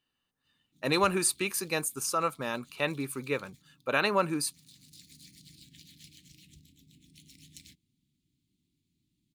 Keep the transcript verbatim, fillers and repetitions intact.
Anyone who speaks against the Son of Man can be forgiven, but anyone who